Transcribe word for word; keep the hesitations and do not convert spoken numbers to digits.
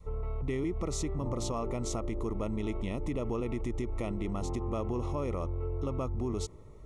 Dewi Persik mempersoalkan sapi kurban miliknya tidak boleh dititipkan di Masjid Babul Hoirot, Lebak Bulus.